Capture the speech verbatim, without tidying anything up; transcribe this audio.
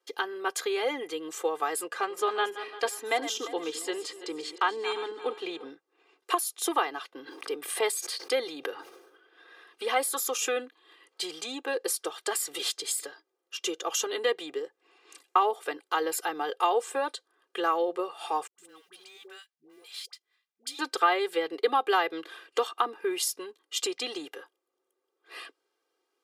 an materiellen Dingen vorweisen kann, sondern dass Menschen um mich sind, die mich annehmen und lieben. Passt zu Weihnachten, dem Fest der Liebe. Wie heißt es so schön? Die Liebe ist doch das Wichtigste. Steht auch schon in der Bibel. Auch wenn alles einmal aufhört, Glaube, Hoffnung, Liebe nicht. Diese drei werden immer bleiben, doch am höchsten steht die Liebe.